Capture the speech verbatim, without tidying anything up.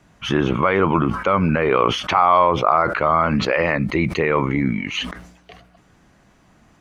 is available to thumbnails, tiles, icons, and detail views.